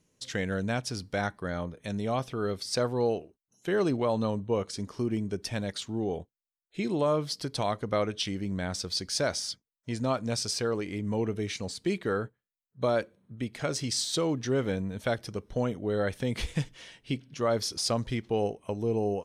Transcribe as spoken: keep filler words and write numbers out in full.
trainer, and that's his background, and the author of several fairly well-known books, including The ten X Rule. He loves to talk about achieving massive success. He's not necessarily a motivational speaker, but because he's so driven, in fact, to the point where I think he drives some people a little